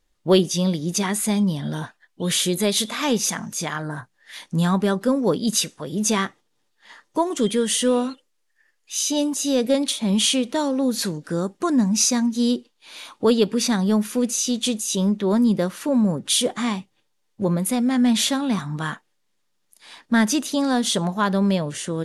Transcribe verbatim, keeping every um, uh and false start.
我已经离家三年了，我实在是太想家了，你要不要跟我一起回家？公主就说，仙界跟尘世道路阻隔，不能相依，我也不想用夫妻之情夺你的父母之爱，我们再慢慢商量吧。玛姬听了什么话都没有说，